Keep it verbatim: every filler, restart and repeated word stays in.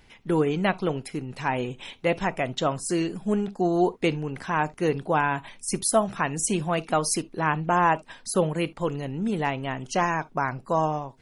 โดยนักลงทุนไทยได้พากันจองซื้อหุ้นกู้เป็นมูลค่าเกินกว่า สิบสองพันสี่ร้อยเก้าสิบ ล้านบาทส่งฤทธิ์ผลเงินมีรายงานจากบางกอก